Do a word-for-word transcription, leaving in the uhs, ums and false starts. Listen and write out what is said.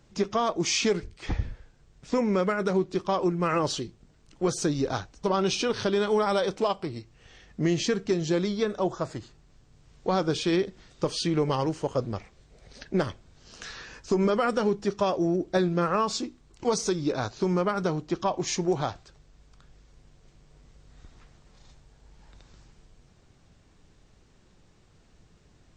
اتقاء الشرك ثم بعده اتقاء المعاصي والسيئات. طبعا الشرك خلينا نقول على إطلاقه من شرك جلي أو خفي، وهذا شيء تفصيله معروف وقد مر. نعم. ثم بعده اتقاء المعاصي والسيئات، ثم بعده اتقاء الشبهات.